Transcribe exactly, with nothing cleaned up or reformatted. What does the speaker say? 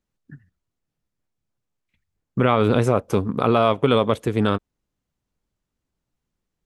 Bravo, esatto, alla- quella è la parte finale.